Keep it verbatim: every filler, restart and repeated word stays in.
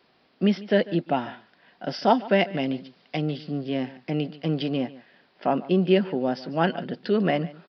Mister Iqbal, a software engineer, engineer from India who was one of the two men